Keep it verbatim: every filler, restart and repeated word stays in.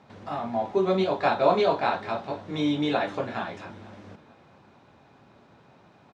หมอพูดว่ามีโอกาสแปลว่ามีโอกาสครับเพราะมีมีหลายคนหายครับ